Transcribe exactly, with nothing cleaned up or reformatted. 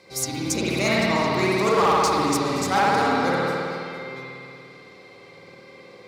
so you can take advantage of all the great photo opportunities when you travel down the river.